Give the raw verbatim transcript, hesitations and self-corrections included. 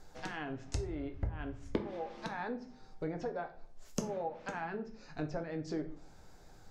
and three and four and. We're going to take that four and and turn it into